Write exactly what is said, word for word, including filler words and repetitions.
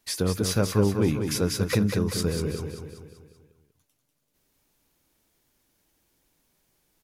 over several weeks as a Kindle serial.